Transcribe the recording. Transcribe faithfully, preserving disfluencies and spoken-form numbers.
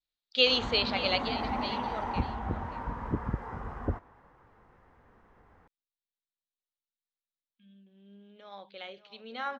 ¿Qué dice ella? ¿Que la quiere despedir? ¿Por qué? No, que la discriminaban